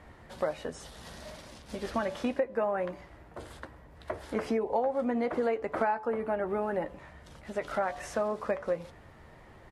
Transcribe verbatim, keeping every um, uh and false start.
brushes. You just want to keep it going. If you over manipulate the crackle, you're going to ruin it because it cracks so quickly.